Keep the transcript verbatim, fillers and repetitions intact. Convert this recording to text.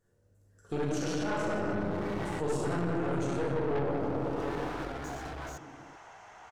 który przeszkadza w poznaniu prawdziwego Boga.